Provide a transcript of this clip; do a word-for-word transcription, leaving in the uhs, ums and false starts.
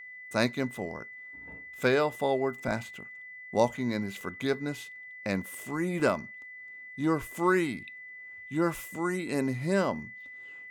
Thank Him for it. Fail forward faster, walking in His forgiveness and freedom. You're free. You're free in Him.